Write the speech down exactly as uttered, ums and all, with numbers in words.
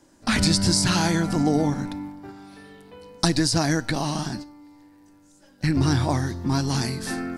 I just desire the Lord. I desire God in my heart, my life.